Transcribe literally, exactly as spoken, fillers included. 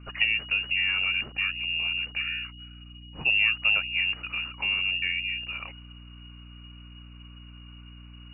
case that you specialize for the use of on duty, though.